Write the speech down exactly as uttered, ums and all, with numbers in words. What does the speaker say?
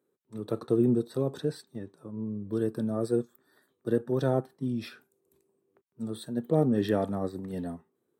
No tak to vím docela přesně. Tam bude ten název, bude pořád týž. No se neplánuje žádná změna.